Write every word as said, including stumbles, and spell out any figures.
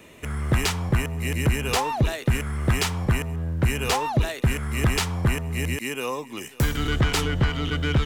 Get, get, get, get ugly. Get, get, get, get ugly. Get, get, get, get, get ugly.